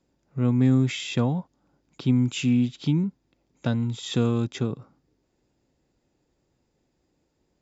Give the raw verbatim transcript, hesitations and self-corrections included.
Runme Shaw Kum Chee Kin Tan Ser Cher